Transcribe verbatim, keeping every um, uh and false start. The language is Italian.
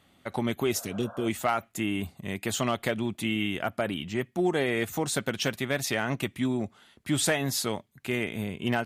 come queste dopo i fatti eh, che sono accaduti a Parigi, eppure forse per certi versi ha anche più, più senso che eh, in altri